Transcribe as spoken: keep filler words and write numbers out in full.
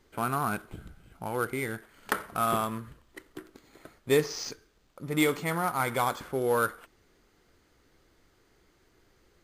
why not? While we're here. Um, this video camera I got for